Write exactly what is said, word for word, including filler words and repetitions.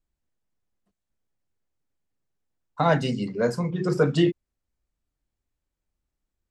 हाँ जी जी, लहसुन की तो सब्जी।